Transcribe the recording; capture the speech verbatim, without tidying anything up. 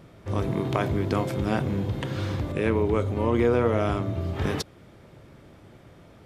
I think we've both moved on from that, and yeah, we're working well together. Um,